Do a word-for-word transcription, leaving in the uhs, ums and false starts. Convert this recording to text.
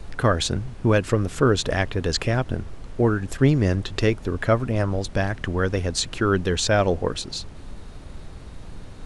Carson, who had from the first acted as captain, ordered three men to take the recovered animals back to where they had secured their saddle horses.